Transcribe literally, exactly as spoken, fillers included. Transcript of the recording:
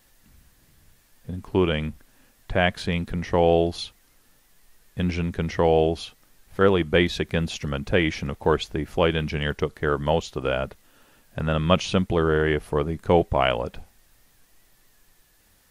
including taxiing controls, engine controls, fairly basic instrumentation. Of course, the flight engineer took care of most of that, and then a much simpler area for the co-pilot.